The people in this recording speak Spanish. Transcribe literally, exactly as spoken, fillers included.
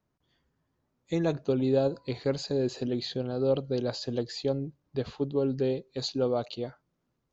En la actualidad ejerce de seleccionador de la selección de fútbol de Eslovaquia.